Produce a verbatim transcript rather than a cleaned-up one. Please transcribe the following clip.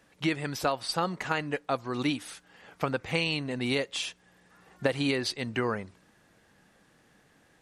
give himself some kind of relief from the pain and the itch that he is enduring.